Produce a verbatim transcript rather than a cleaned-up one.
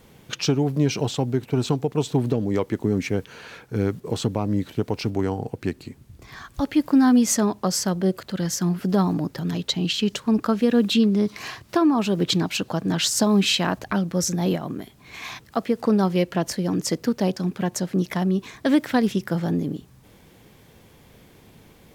czy również osoby, które są po prostu w domu i opiekują się osobami, które potrzebują opieki? Opiekunami są osoby, które są w domu. To najczęściej członkowie rodziny. To może być na przykład nasz sąsiad albo znajomy. Opiekunowie pracujący tutaj są pracownikami wykwalifikowanymi.